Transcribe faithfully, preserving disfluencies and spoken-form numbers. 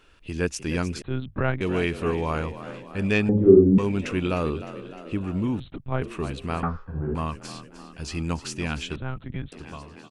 He lets the youngsters brag away for a while, and then, momentary lull, he removes the pipe from his mouth, remarks, as he knocks the ashes out against the bars.